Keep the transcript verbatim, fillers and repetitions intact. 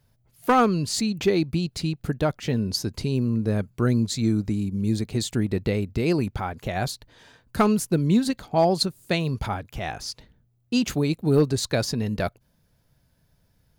From C J B T Productions, the team that brings you the Music History Today Daily podcast, comes the Music Halls of Fame podcast. Each week, we'll discuss an induction.